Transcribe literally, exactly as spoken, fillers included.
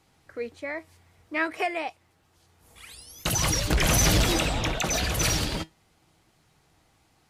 creature. Now kill it.